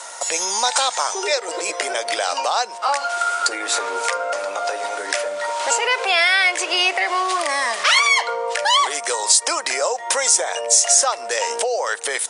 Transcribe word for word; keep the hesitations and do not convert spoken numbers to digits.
Ping matapang pero di pinaglaban. Oh. Two years ago, namatay yung girlfriend ko. Masarap yan. Sige, try mo muna. Regal Studio presents Sunday, four fifty.